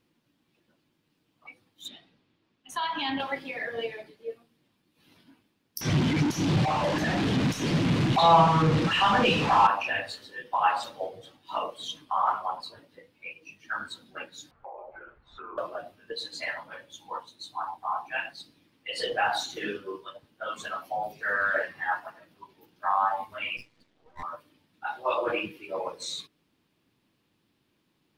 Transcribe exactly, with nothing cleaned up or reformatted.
I saw a hand over here earlier. Did you? Um, how many projects is it advisable to post on one seventy-five page in terms of links? So, like the business analytics course and smart projects, is it best to put those in a folder and have like a Google Drive link? Or uh, what, what do you feel is?